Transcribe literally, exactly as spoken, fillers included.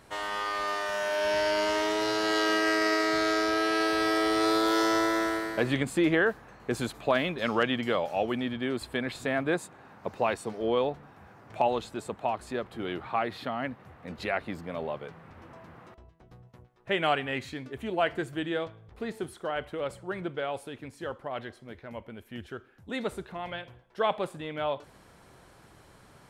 As you can see here, this is planed and ready to go. All we need to do is finish sand this, apply some oil, polish this epoxy up to a high shine, and Jackie's gonna love it. Hey Naughty Nation, if you like this video, please subscribe to us, ring the bell so you can see our projects when they come up in the future. Leave us a comment, drop us an email.